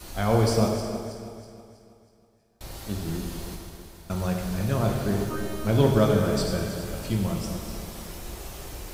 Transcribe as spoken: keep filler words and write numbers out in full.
I always thought, mm-hmm. I'm like, I know how to create. My little brother and I spent a few months